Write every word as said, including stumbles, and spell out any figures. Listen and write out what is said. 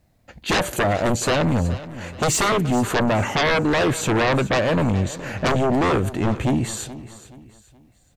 Jephthah and Samuel. He saved you from that hard life surrounded by enemies, and you lived in peace.